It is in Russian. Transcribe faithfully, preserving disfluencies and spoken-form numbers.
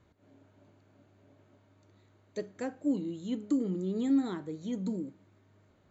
так какую еду мне не надо еду